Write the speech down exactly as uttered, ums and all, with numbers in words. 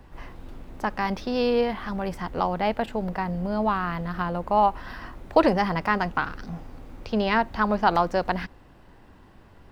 จากการที่ทางบริษัทเราได้ประชุมกันเมื่อวานนะคะแล้วก็พูดถึงสถานการณ์ต่างๆทีนี้ทางบริษัทเราเจอปัญหา